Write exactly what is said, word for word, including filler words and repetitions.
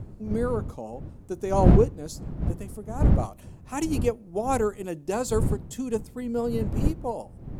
miracle that they all witnessed that they forgot about. How do you get water in a desert for two to three million people?